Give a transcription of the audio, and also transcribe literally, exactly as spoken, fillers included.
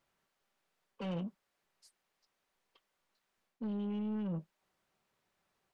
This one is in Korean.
응, 음,